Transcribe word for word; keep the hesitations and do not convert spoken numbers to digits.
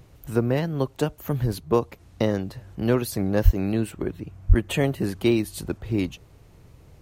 The man looked up from his book and, noticing nothing newsworthy, returned his gaze to the page.